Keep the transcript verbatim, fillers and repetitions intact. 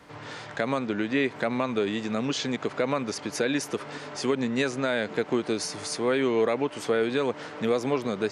Команда людей, команда единомышленников, команда специалистов. Сегодня, не зная какую-то свою работу, свое дело, невозможно